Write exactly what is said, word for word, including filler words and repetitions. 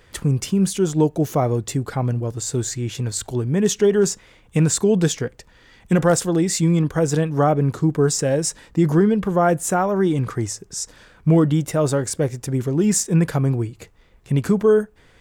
between Teamsters Local five oh two Commonwealth Association of School Administrators and the school district. In a press release, Union President Robin Cooper says the agreement provides salary increases. More details are expected to be released in the coming week. Kenny Cooper,